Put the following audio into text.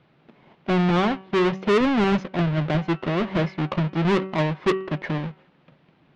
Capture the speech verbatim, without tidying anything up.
And now he was tailing us on a bicycle as we continued our foot patrol.